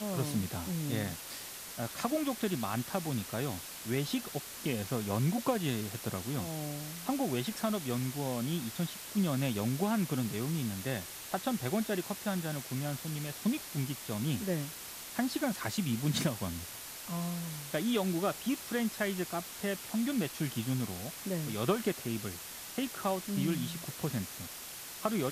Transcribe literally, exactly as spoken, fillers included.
그렇습니다. 음. 예. 가공족들이 많다 보니까요. 외식 업계에서 연구까지 했더라고요. 어. 한국외식산업연구원이 이천십구 년에 연구한 그런 내용이 있는데 사천백 원짜리 커피 한 잔을 구매한 손님의 손익분기점이 네. 한 시간 사십이 분이라고 합니다. 어. 그러니까 이 연구가 비프랜차이즈 카페 평균 매출 기준으로 네. 여덟 개 테이블, 테이크아웃 비율 음. 이십구 퍼센트, 하루